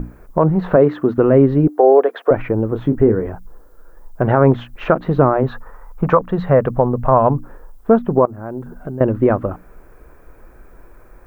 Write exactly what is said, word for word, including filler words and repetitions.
On his face was the lazy, bored expression of a superior, and having shut his eyes, he dropped his head upon the palm, first of one hand and then of the other.